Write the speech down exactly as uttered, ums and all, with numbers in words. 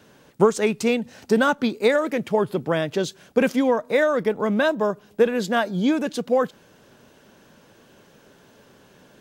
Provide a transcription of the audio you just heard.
Verse eighteen, do not be arrogant towards the branches, but if you are arrogant, remember that it is not you that supports